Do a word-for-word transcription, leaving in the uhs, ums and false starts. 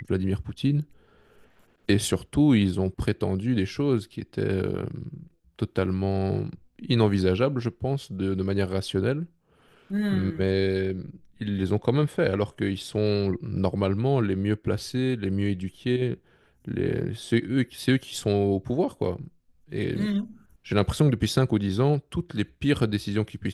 Vladimir Poutine. Et surtout, ils ont prétendu des choses qui étaient euh, totalement inenvisageables, je pense, de, de manière rationnelle. Hmm. Mais ils les ont quand même fait, alors qu'ils sont normalement les mieux placés, les mieux éduqués. Les... C'est eux, c'est eux qui sont au pouvoir, quoi. Et Hmm. j'ai l'impression que depuis cinq ou dix ans, toutes les pires décisions qui puissent